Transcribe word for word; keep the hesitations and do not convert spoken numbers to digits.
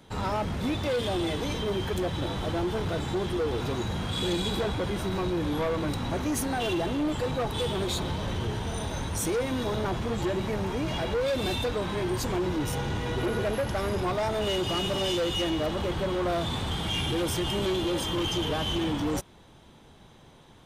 ఆ డీటెయిల్ అనేది నేను ఇక్కడ చెప్పినాను, అదంతా కోర్టులో జరుగుతుంది. ఎందుకంటే ప్రతి సినిమా మీద వివాదం అంటే ప్రతి సినిమా అన్ని కలిపి ఒకటే కనెక్షన్, సేమ్ ఉన్నప్పుడు జరిగింది అదే మెథడ్ ఉపయోగించి మళ్ళీ చేశాను. ఎందుకంటే దాని మొలాన నేను కాంప్రమైజ్ అయిపోయాను కాబట్టి ఎక్కడ కూడా ఏదో సెటిల్మెంట్ చేసుకోవచ్చు, బ్లాక్మెయిల్ చేసి